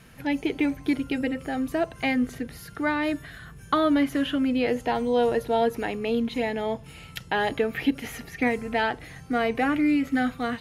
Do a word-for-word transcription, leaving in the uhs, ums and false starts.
If you liked it, don't forget to give it a thumbs up and subscribe. All of my social media is down below, as well as my main channel. Uh, don't forget to subscribe to that. My battery is not flashing.